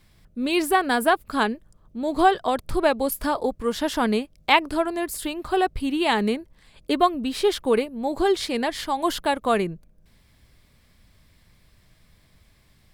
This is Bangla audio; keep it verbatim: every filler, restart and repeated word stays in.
মির্জা নাজাফ খান মুঘল অর্থব্যবস্থা ও প্রশাসনে এক ধরনের শৃঙ্খলা ফিরিয়ে আনেন এবং বিশেষ করে মুঘল সেনার সংস্কার করেন।